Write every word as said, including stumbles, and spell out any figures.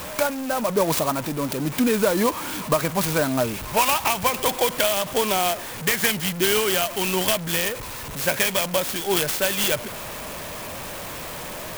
kanda mabe ko saka na te donc mi tuneza yo ba réponse ça yangai. Voilà, avant to kota pour la deuxième vidéo il y a honorable Zakaï Babassi o ya sali ya